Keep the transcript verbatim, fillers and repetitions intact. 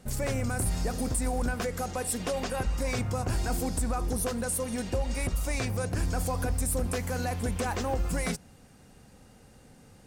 famous yakuti unamveka but you don't got paper na futi vakuzonda so you don't get favored na fakati so take a like we got no praise